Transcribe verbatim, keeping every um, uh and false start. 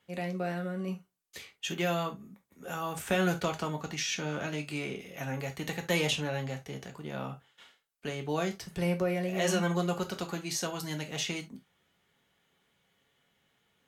irányba elmenni. És ugye a, a felnőtt tartalmakat is eléggé elengedtétek, teljesen elengedtétek ugye a Playboyt. A Playboy elég. Ezzel nem gondolkodtatok, hogy visszahozni ennek esélyt?